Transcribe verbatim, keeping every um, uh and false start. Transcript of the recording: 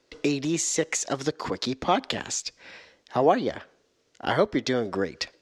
eighty-six of the Quickie Podcast. How are you? I hope you're doing great.